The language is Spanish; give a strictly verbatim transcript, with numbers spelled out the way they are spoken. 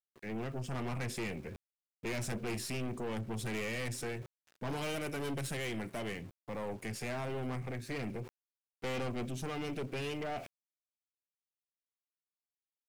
en una consola más reciente. Dígase Play cinco, Xbox Series S. Vamos a agregarle también P C Gamer, está bien, pero que sea algo más reciente, pero que tú solamente tengas